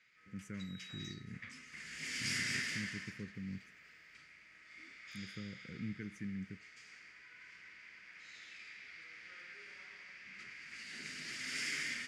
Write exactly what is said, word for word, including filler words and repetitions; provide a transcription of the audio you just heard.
înseamnă și mi-a plăcut foarte mult. Asta încă îl țin minte.